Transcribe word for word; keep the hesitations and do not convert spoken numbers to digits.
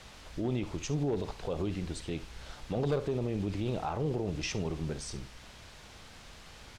Үүнийг хүчингүй болгох тухай хуулийн төслийг Монгол Ардын намын бүлгийн арван гурван гишүүн өргөн барьсан юм.